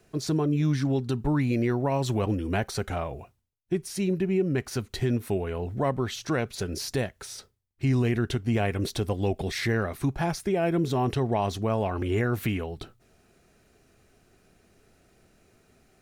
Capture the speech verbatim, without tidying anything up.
on some unusual debris near Roswell, New Mexico. It seemed to be a mix of tinfoil, rubber strips, and sticks. He later took the items to the local sheriff, who passed the items on to Roswell Army Airfield.